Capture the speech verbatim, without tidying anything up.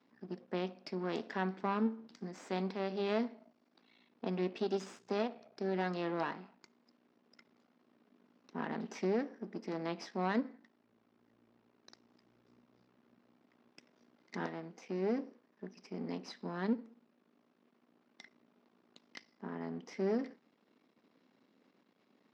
get back to where it come from, to the center here, and repeat this step, turang ly. Bottom two, repeat to the next one. Bottom two, repeat to the next one. Bottom two.